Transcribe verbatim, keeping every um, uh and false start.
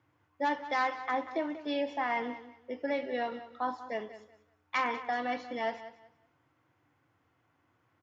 Note that activities and equilibrium constants and dimensionless.